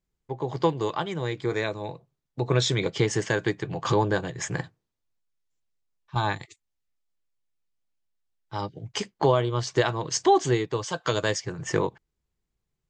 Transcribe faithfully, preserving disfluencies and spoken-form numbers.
僕ほとんど兄の影響で、あの、僕の趣味が形成されると言っても過言ではないですね。はい。あ、もう結構ありまして、あの、スポーツで言うとサッカーが大好きなんですよ。